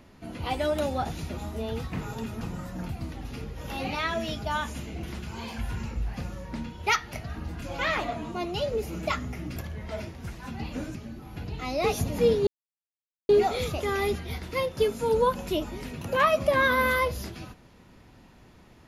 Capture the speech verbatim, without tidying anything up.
I don't know what's his name. And now we got Duck. Hi, my name is Duck. I like to see you guys. Thank you for watching. Bye guys.